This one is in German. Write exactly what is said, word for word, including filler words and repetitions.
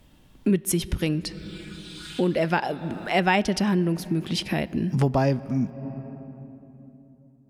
mit sich bringt und erwe- erweiterte Handlungsmöglichkeiten. Wobei